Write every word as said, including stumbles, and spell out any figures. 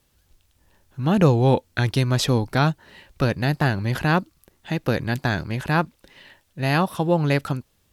窓を開けましょうかเปิดหน้าต่างไหมครับให้เปิดหน้าต่างไหมครับแล้วเขาวงเล็บค